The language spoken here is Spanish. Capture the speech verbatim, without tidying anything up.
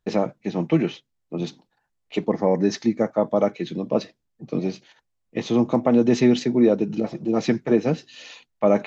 esa, que son tuyos. Entonces, que por favor des clic acá para que eso no pase. Entonces, estas son campañas de ciberseguridad de las, de las empresas para